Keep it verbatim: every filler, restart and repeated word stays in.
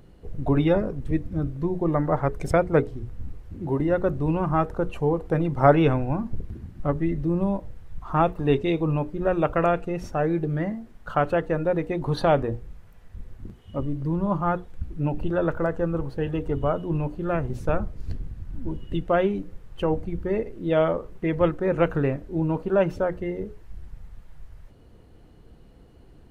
गुड़िया दू को लंबा हाथ के साथ लगी। गुड़िया का दोनों हाथ का छोर तनी भारी हुआ। अभी दोनों हाथ लेके एगो नोकीला लकड़ा के साइड में खांचा के अंदर एक घुसा दे। अभी दोनों हाथ नोकीला लकड़ा के अंदर घुसैले के बाद वो नोकीला हिस्सा वो तिपाई चौकी पे या टेबल पे रख लें। वो नोकीला हिस्सा के